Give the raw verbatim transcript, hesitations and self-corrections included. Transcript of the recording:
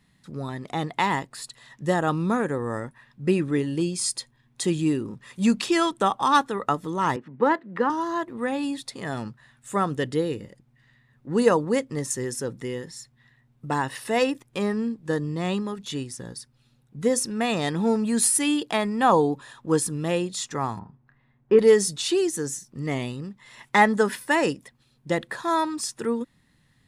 one and asked that a murderer be released to you. You killed the author of life, but God raised him from the dead. We are witnesses of this. By faith in the name of Jesus, this man whom you see and know was made strong. It is Jesus' name and the faith that comes through